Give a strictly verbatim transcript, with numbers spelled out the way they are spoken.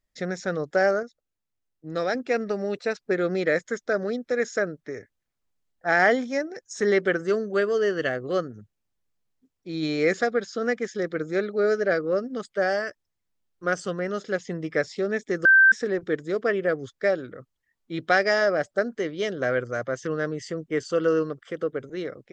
Acciones anotadas. No van quedando muchas, pero mira, esto está muy interesante. A alguien se le perdió un huevo de dragón y esa persona que se le perdió el huevo de dragón nos da más o menos las indicaciones de dónde se le perdió para ir a buscarlo. Y paga bastante bien, la verdad, para hacer una misión que es solo de un objeto perdido.